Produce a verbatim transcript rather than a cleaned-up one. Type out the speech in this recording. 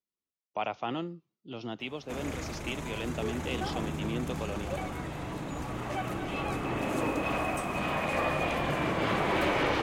Para Fanon, los nativos deben resistir violentamente el sometimiento colonial.